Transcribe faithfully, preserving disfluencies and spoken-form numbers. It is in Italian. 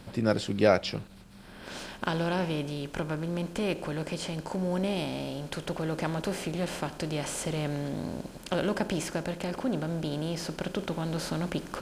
pattinare sul ghiaccio? Allora vedi, probabilmente quello che c'è in comune in tutto quello che ama tuo figlio è il fatto di essere, allora, lo capisco, è perché alcuni bambini, soprattutto quando sono piccoli,